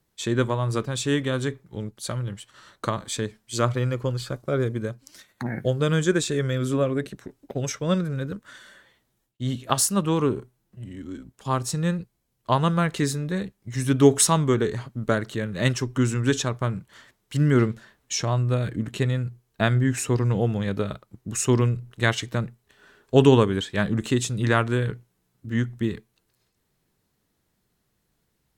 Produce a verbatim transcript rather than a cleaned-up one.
Şeyde falan zaten şeye gelecek. Onu sen mi demiş? Ka şey Jahreyn'le konuşacaklar ya bir de. Evet. Ondan önce de şey mevzulardaki konuşmalarını dinledim. Aslında doğru. Partinin ana merkezinde yüzde doksan böyle belki yani en çok gözümüze çarpan, bilmiyorum şu anda ülkenin en büyük sorunu o mu ya da bu sorun gerçekten o da olabilir. Yani ülke için ileride büyük bir